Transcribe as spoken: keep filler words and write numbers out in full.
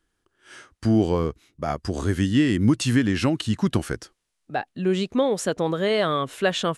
pour, euh, bah, pour réveiller et motiver les gens qui écoutent, en fait. Bah, logiquement, on s'attendrait à un flash info